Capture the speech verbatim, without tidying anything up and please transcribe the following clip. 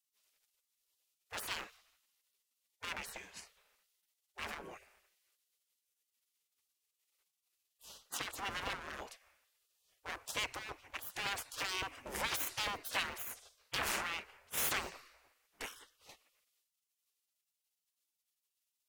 Pasal Odysseus never won. So it's really a world where people and things claim this intense every single day.